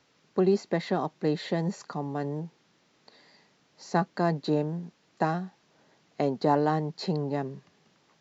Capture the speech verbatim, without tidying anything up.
Police Special Operations Command Sakya Tenphel and Jalan Chengam